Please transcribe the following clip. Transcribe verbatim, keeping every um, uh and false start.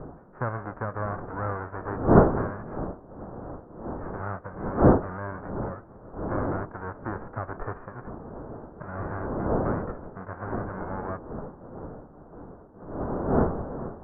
shoving each other off the road as they did yesterday. It happens in men before going back to their fierce competition. And I had to fight and to hurry them all up.